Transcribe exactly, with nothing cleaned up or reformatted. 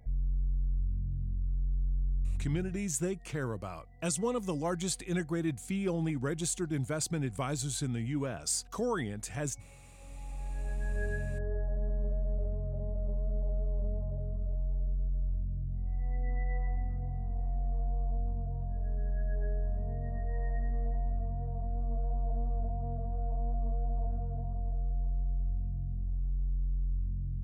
communities they care about. As one of the largest integrated fee-only registered investment advisors in the U S, Corient has